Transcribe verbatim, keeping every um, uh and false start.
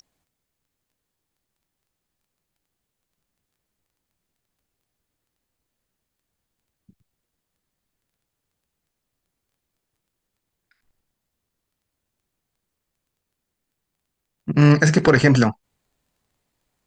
Mm, es que, por ejemplo,